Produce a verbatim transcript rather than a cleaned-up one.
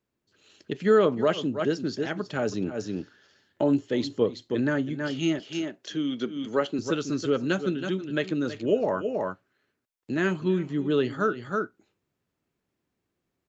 If you're a you're Russian, Russian business, business advertising, advertising on Facebook, Facebook, and now you, and now can't, you can't to the Russian, Russian citizens who have nothing to do with making this war, war, now who now have you really hurt? hurt?